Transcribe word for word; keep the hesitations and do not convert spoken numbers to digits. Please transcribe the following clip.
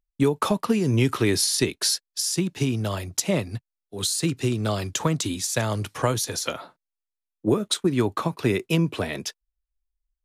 Your cochlear nucleus six C P nine ten or C P nine twenty sound processor works with your cochlear implant